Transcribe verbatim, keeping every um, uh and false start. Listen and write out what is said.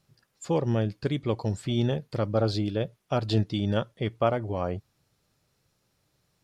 Forma il triplo confine tra Brasile, Argentina e Paraguay.